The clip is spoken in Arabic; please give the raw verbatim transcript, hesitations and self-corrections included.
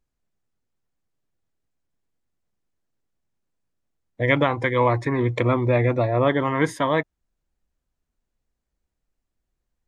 يا جدع انت جوعتني بالكلام ده يا جدع، يا راجل انا لسه واكل.